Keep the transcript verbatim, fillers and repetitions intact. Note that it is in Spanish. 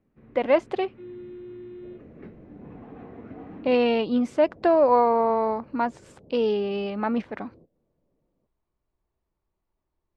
terrestre, eh, insecto o más eh, mamífero.